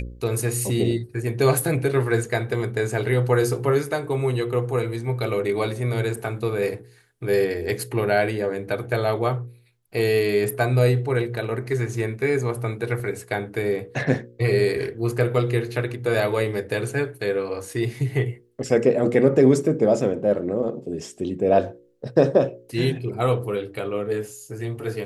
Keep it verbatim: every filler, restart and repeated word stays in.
Entonces Ok. sí, se siente bastante refrescante meterse al río, por eso, por eso es tan común, yo creo por el mismo calor, igual si no eres tanto de, de explorar y aventarte al agua, eh, estando ahí por el calor que se siente, es bastante refrescante eh, buscar cualquier charquito de agua y meterse, pero sí. O sea que aunque no te guste, te vas a meter, ¿no? Este, literal. Sí, claro, por el calor es, es impresionante.